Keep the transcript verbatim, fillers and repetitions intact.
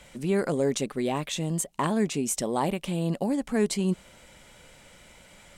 Severe allergic reactions, allergies to lidocaine, or the protein.